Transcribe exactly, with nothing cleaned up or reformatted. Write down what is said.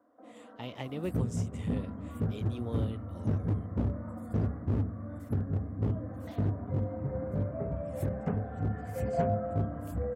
I, I never consider anyone or